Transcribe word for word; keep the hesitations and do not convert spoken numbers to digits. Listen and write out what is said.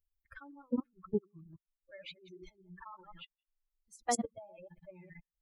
Conwell went from Cleveland, where she was attending college, to spend a day up there